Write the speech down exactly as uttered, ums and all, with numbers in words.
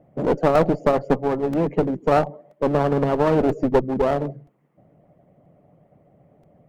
این اطاعت و سرسپردگی کلیسا به نان و نوای رسیده بودن